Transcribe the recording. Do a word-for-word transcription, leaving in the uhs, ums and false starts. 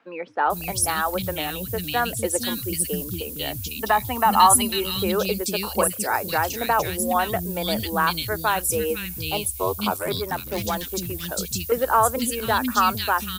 yourself, and now with the Manning system is a complete game changer. The best thing about Olive and June too is it's a quick dry. Dries in about one minute, lasts for five days, and full coverage in up to one to two coats. Visit olive and june dot com slash